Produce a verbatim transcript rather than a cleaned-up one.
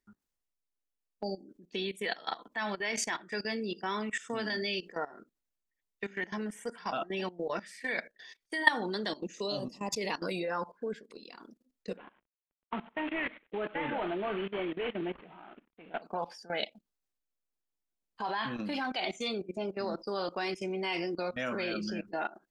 我理解了，但我在想，这跟你刚刚说的嗯那个，就是他们思考的啊那个模式，现在我们等于说的，嗯，它这两个语料库是不一样的，对吧？哦，但是我但是我对的，能够理解你为什么喜欢这个 Growth Three。好吧，非嗯常感谢你之前给我嗯，做的关于 Gemini 跟 Growth 没有没有 Three 没有，这个